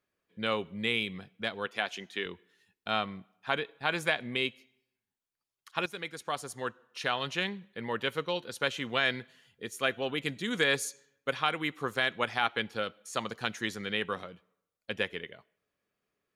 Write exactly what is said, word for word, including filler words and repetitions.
no name that we're attaching to. Um, how do, how does that make how does that make this process more challenging and more difficult, especially when it's like, well, we can do this, but how do we prevent what happened to some of the countries in the neighborhood a decade ago?